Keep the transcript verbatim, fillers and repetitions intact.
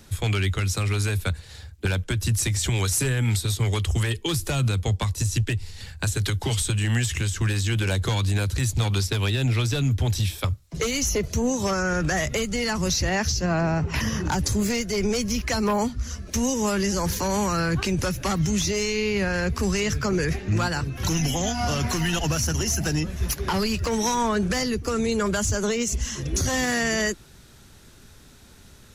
enfants de l'école Saint-Joseph de la petite section C M se sont retrouvés au stade pour participer à cette course du muscle sous les yeux de la coordinatrice nord-de-sévrienne Josiane Pontif. Et c'est pour euh, bah, aider la recherche euh, à trouver des médicaments pour euh, les enfants euh, qui ne peuvent pas bouger, euh, courir comme eux. Voilà. Combran, euh, commune ambassadrice cette année. Ah oui, Combran, une belle commune ambassadrice, très